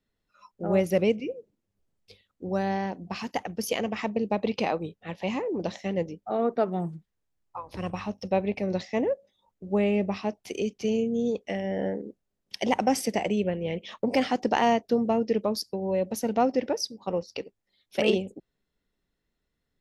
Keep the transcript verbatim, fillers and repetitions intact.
اه. وزبادي. وبحط، بصي انا بحب البابريكا قوي، عارفاها المدخنه دي؟ اه طبعا. اه، فانا بحط بابريكا مدخنه. وبحط ايه تاني؟ آه... لا بس تقريبا يعني ممكن احط بقى توم باودر بوس وبصل باودر بس وخلاص كده. فايه، ماشي.